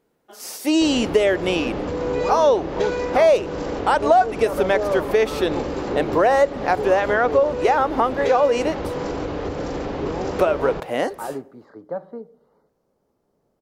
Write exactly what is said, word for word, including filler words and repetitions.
see their need. Oh, hey, I'd love to get some extra fish and, and bread after that miracle. Yeah, I'm hungry, I'll eat it. But repent?